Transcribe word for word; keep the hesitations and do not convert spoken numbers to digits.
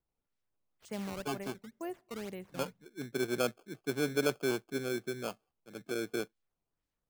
Se muere por eso. ¿Puedes creer eso? No, impresionante. Este es delante de usted, no dice nada. Delante de usted.